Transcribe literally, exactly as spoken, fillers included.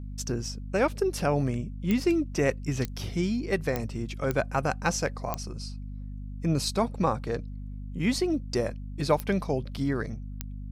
They often tell me using debt is a key advantage over other asset classes. In the stock market, using debt is often called gearing.